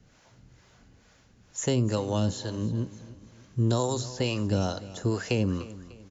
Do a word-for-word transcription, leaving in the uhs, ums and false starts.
There was nothing to him.